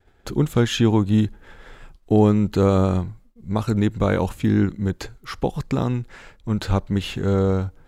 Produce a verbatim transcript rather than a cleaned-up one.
Unfallchirurgie und äh, mache nebenbei auch viel mit Sportlern und habe mich äh,